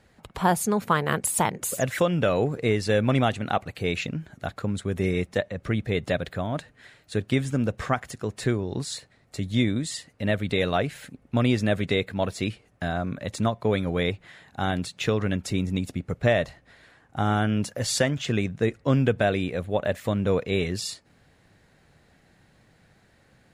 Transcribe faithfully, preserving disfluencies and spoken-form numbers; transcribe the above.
Personal Finance Sense. Edfundo is a money management application that comes with a, de- a prepaid debit card. So it gives them the practical tools to use in everyday life. Money is an everyday commodity. Um, it's not going away, and children and teens need to be prepared. And essentially, the underbelly of what Edfundo is